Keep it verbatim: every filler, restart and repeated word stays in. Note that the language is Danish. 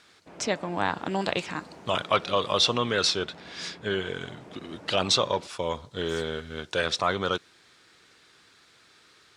til at konkurrere, og nogen, der ikke har. Nej, og, og, og så noget med at sætte øh, grænser op for, øh, da jeg snakkede med dig,